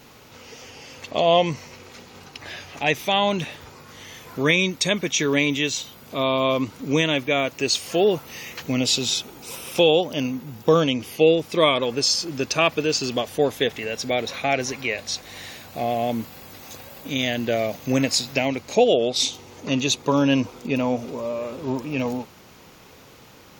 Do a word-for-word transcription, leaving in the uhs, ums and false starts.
Um, I found rain temperature ranges um, when I've got this full, when this is full and burning full throttle. This, the top of this is about four fifty. That's about as hot as it gets. Um, and uh, when it's down to coals and just burning, you know, uh, you know,